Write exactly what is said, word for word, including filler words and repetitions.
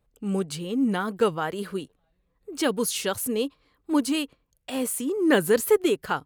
مجھے ناگواری ہوئی جب اس شخص نے مجھے ایسی نظر سے دیکھا۔